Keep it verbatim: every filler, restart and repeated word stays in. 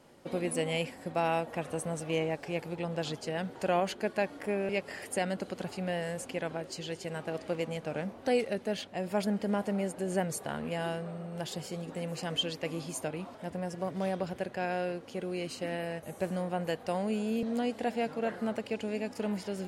Do powiedzenia ich chyba każda z nas wie, jak, jak wygląda życie. Troszkę tak jak chcemy, to potrafimy skierować życie na te odpowiednie tory. Tutaj też ważnym tematem jest zemsta. Ja na szczęście nigdy nie musiałam przeżyć takiej historii. Natomiast bo, moja bohaterka kieruje się pewną wandettą i, no i trafia akurat na takiego człowieka, któremu się to